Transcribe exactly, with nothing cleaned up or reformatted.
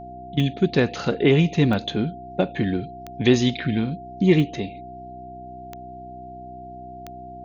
Il peut être érythémateux, papuleux, vésiculeux, irrité.